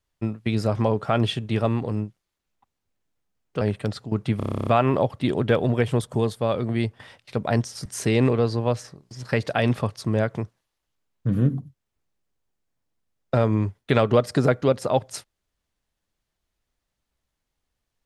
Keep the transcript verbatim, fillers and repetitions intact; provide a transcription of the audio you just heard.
wie gesagt, marokkanische Dirham und eigentlich ganz gut. Die waren auch, die, der Umrechnungskurs war irgendwie, ich glaube, eins zu zehn oder sowas. Das ist recht einfach zu merken. Mhm. Ähm, genau, du hattest gesagt, du hattest auch